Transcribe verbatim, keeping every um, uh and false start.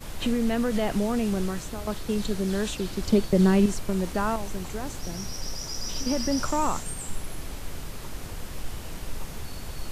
She remembered that morning when Marcella came to the nursery to take the nighties from the dolls and dress them. She had been cross.